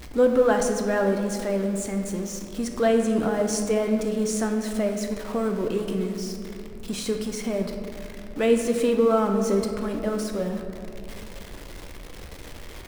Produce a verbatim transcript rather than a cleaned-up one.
Lord Bellasis rallied his failing senses. His glazing eyes stared into his son's face with horrible eagerness. He shook his head, raised a feeble arm as though to point elsewhere.